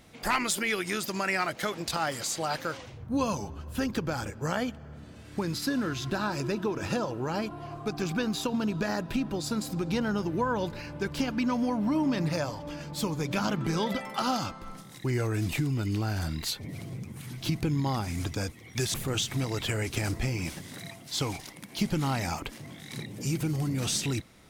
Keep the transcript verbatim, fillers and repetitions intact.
Promise me you'll use the money on a coat and tie, you slacker. Whoa, think about it, right? When sinners die, they go to hell, right? But there's been so many bad people since the beginning of the world, there can't be no more room in hell. So they gotta build up. We are in human lands. Keep in mind that this first military campaign. So keep an eye out, even when you're sleeping.